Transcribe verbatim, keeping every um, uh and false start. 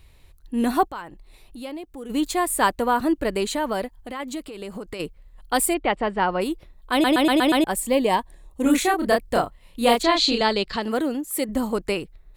नहपान याने पूर्वीच्या सातवाहन प्रदेशावर राज्य केले होते, असे त्याचा जावई आणि असलेल्या ऋषभदत्त याच्या शिलालेखांवरून सिद्ध होते.